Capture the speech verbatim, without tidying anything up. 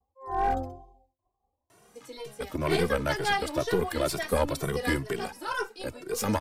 kun oli hyvän näköiset jostain turkkilaiset kaupasta niin kympillä. Et sama